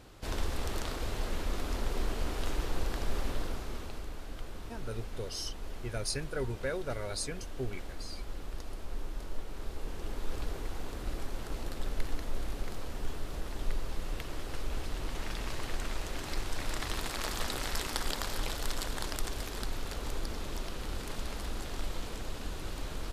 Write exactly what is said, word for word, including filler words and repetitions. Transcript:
de doctors i del Centre Europeu de Relacions Públiques.